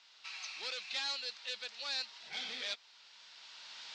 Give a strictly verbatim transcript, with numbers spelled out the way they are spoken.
Would have counted if it went.